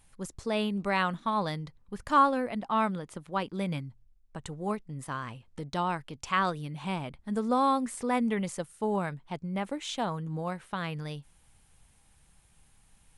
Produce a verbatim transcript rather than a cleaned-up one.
was plain brown holland with collar and armlets of white linen, but to Wharton's eye the dark Italian head and the long slenderness of form had never shone more finely.